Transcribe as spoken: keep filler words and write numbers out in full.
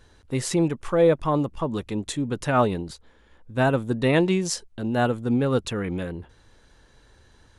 They seem to prey upon the public in two battalions, that of the dandies and that of the military men.